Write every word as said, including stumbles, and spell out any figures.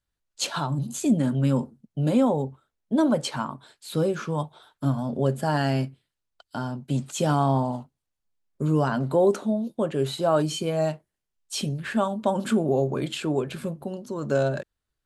强技能没有没有那么强，所以说，嗯，我在呃比较软沟通或者需要一些情商帮助我维持我这份工作的